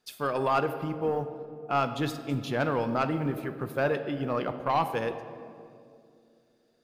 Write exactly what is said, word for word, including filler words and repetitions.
For a lot of people, uh, just in general, not even if you're prophetic, you know, like a prophet,